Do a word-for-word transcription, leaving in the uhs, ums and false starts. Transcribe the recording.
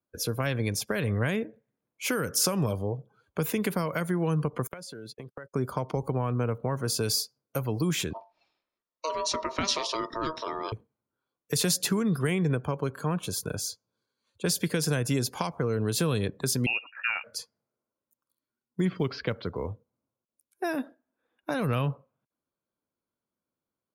at surviving and spreading, right? Sure, at some level, but think of how everyone but professors incorrectly call Pokemon Metamorphosis evolution. But it's a professor's opinion. It's just too ingrained in the public consciousness. Just because an idea is popular and resilient doesn't mean it's correct. Leaf looks skeptical. Eh, I don't know.